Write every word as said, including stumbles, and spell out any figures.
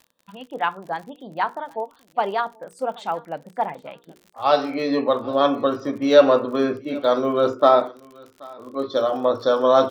है कि राहुल गांधी की यात्रा को पर्याप्त सुरक्षा उपलब्ध कराई जाएगी। आज की जो वर्तमान परिस्थिति है मध्य प्रदेश की कानून व्यवस्था उनको चरमरा